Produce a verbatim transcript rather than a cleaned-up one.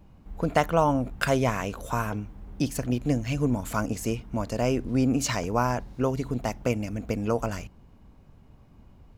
คุณแต๊กลองขยายความอีกสักนิดหนึ่งให้คุณหมอฟังอีกสิหมอจะได้วินิจฉัยว่าโรคที่คุณแต๊กเป็นเนี่ยมันเป็นโรคอะไร